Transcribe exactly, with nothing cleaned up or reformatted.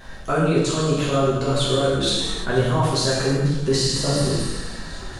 Only a tiny cloud of dust rose, and in half a second this started.